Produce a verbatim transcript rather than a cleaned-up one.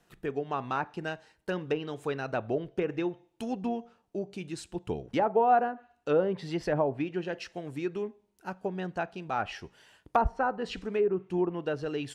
que pegou uma máquina, também não foi nada bom, perdeu tudo o que disputou. E agora, antes de encerrar o vídeo, eu já te convido a comentar aqui embaixo. Passado este primeiro turno das eleições,